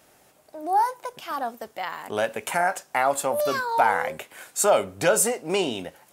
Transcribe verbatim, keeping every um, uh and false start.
Let the cat out of the bag. Let the cat out of Meow. the bag. So, does it mean